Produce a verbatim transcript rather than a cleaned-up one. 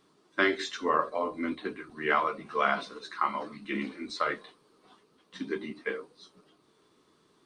Thanks to our augmented reality glasses, comma, we gain insight to the details.